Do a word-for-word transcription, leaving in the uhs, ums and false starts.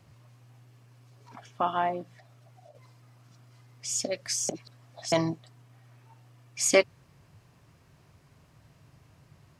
five, six, seven, six.